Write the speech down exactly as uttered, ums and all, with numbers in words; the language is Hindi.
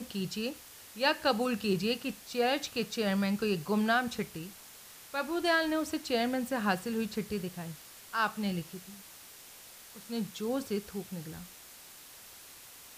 कीजिए या कबूल कीजिए कि चर्च के चेयरमैन को ये गुमनाम चिट्ठी, प्रभुदयाल ने उसे चेयरमैन से हासिल हुई चिट्ठी दिखाई, आपने लिखी थी। उसने जोर से थूक निकला।